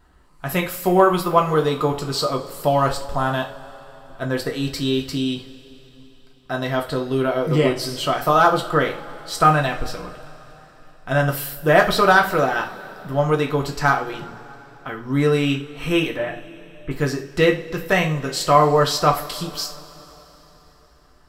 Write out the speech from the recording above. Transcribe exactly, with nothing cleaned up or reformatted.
I think four was the one where they go to the sort of forest planet, and there's the A T A T, and they have to loot it out of the yes. woods and try. I thought that was great, stunning episode. And then the the episode after that, the one where they go to Tatooine, I really hated it because it did the thing that Star Wars stuff keeps